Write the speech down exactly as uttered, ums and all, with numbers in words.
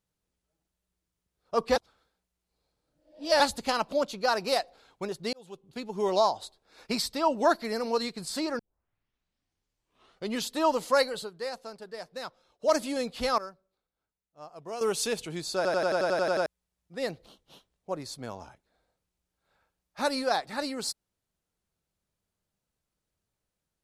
Okay. Yeah, that's the kind of point you got to get when it deals with people who are lost. He's still working in them whether you can see it or not. And you're still the fragrance of death unto death. Now, what if you encounter uh, a brother or sister who say, then what do you smell like? How do you act? How do you respond?